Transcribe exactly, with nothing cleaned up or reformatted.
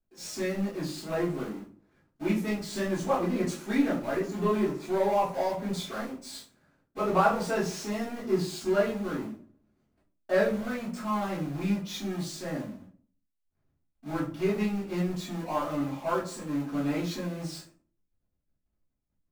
sin is slavery. We think sin is what? We think it's freedom, right? It's the ability to throw off all constraints. But the Bible says sin is slavery. Every time we choose sin, we're giving into our own hearts and inclinations